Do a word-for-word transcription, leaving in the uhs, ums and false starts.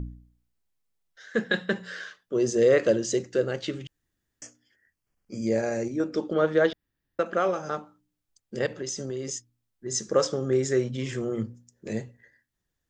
Pois é, cara, eu sei que tu é nativo de... E aí eu tô com uma viagem pra lá, né, pra esse mês, esse próximo mês aí de junho, né?